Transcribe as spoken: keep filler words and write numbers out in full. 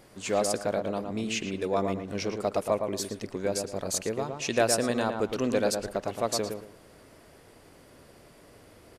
joasă care aduna mii și mii de oameni în jurul catafalcului Sfintei Cuvioase Parascheva și de asemenea pătrunderea spre catafalc se